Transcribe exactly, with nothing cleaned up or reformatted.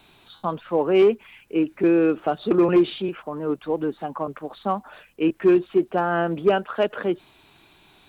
de forêt et que, enfin, selon les chiffres, on est autour de cinquante pour cent et que c'est un bien très précis